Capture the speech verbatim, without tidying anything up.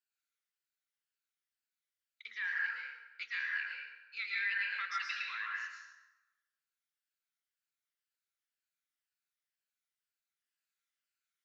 Exactly. Exactly. Yeah, you're right, like proximity-wise.